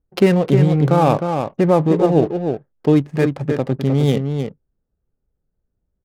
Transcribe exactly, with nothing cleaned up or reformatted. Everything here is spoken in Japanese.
系の移民がケバブをドイツで食べたときに、